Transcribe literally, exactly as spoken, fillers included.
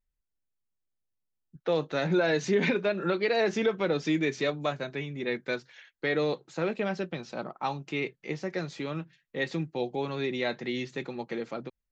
Total, la de sí, ¿verdad? No quería decirlo, pero sí, decía bastantes indirectas. Pero, ¿sabes qué me hace pensar? Aunque esa canción es un poco, uno diría, triste, como que le falta